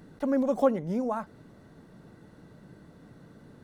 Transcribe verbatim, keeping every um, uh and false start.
ทำไมมึงเป็นคนอย่างนี้วะ